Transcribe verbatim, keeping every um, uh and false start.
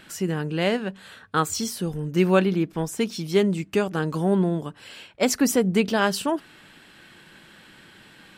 d'un glaive. Ainsi seront dévoilées les pensées qui viennent du cœur d'un grand nombre. Est-ce que cette déclaration